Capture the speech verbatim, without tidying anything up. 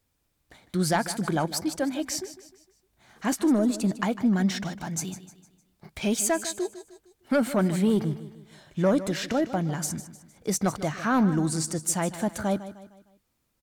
Du sagst, du glaubst nicht an Hexen? Hast du neulich den alten Mann stolpern sehen? Pech, sagst du? Von wegen. Leute stolpern lassen ist noch der harmloseste Zeitvertreib,